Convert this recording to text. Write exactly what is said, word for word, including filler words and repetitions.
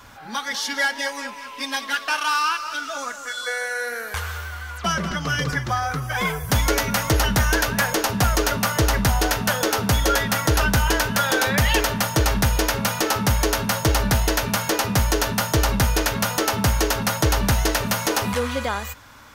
मग शिव्या देऊन तिनं गटारात लोटलं बघ माझे बाळ Rohidas